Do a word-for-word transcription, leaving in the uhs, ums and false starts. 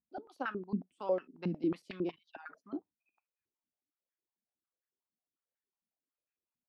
Duydun mu sen bu Sor dediğimiz Simge'nin şarkısını?